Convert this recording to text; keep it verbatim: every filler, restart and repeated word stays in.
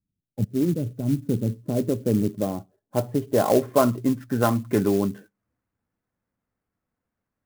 Obwohl das Ganze recht zeitaufwendig war, hat sich der Aufwand insgesamt gelohnt.